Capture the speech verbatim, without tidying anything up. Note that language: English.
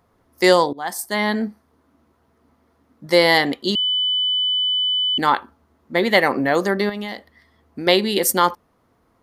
feel less than, then even not, maybe they don't know they're doing it. Maybe it's not